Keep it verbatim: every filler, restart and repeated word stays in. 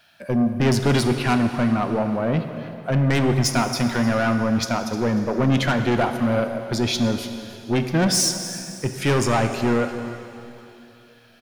and be as good as we can in playing that one way. And maybe we can start tinkering around when you start to win. But when you try to do that from a, a position of weakness, it feels like you're